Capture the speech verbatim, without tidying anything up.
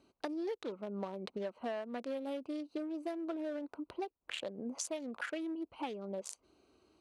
A little remind me of her, my dear lady. You resemble her in complexion, the same creamy paleness.